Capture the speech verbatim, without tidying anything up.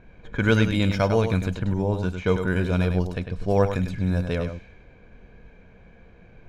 could really be in trouble against the Timberwolves if Joker is unable to take the floor, considering that they are